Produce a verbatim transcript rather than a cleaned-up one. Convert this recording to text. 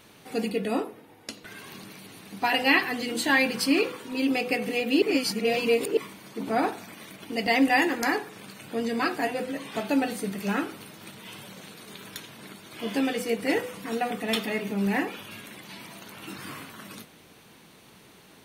கொதிக்கட்டும். பாருங்க அஞ்சு நிமிஷம் ஆயிடுச்சு. மீல் மேக்கர் கிரேவி கிரேவி இப்போ இந்த டைம்ல நம்ம கொஞ்சமா கருவேப்பிலை கொத்தமல்லி சேர்த்துக்கலாம். கொத்தமல்லி சேர்த்து நல்லா ஒரு கலரி கலரிக்கோங்க.